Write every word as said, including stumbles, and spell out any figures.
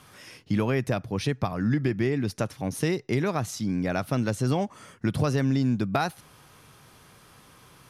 Il aurait été approché par l'U B B, le Stade Français et le Racing. À la fin de la saison, le troisième ligne de Bath